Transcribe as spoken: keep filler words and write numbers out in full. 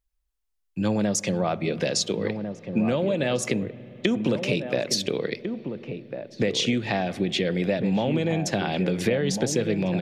No one else can rob you of that story. No one else can, no one else can duplicate no that story duplicate that story that you have with Jeremy. That, that moment in time, the very specific moment